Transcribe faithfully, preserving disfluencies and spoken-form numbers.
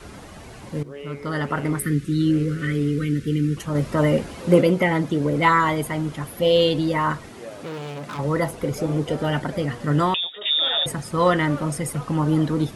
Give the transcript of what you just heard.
eh, toda la parte más antigua y bueno, tiene mucho de esto de, de venta de antigüedades, hay mucha feria, eh, ahora creció mucho toda la parte gastronómica, esa zona, entonces es como bien turística.